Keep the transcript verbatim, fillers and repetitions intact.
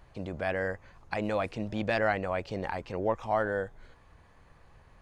I can do better. I know I can be better. I know I can, I can work harder.